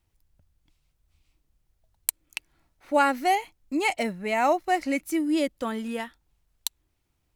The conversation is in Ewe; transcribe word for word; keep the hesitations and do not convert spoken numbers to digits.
Ƒu ave nye eʋeawo ƒe ɣleti wuietɔ̃lia.